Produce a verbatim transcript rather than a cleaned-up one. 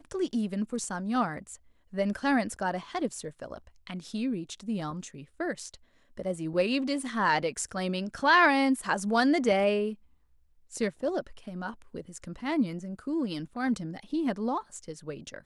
perfectly even for some yards. Then Clarence got ahead of Sir Philip, and he reached the elm tree first. But as he waved his hat, exclaiming, "Clarence has won the day," Sir Philip came up with his companions and coolly informed him that he had lost his wager.